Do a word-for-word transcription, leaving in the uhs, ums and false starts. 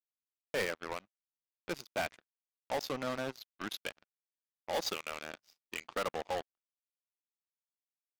Hey everyone, this is Patrick, also known as Bruce Banner, also known as the Incredible Hulk.